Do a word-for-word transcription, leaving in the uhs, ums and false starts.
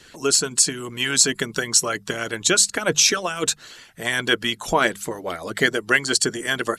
listen to music and things like that, and just kind of chill out and uh, be quiet for a while. Okay, that brings us to the end of our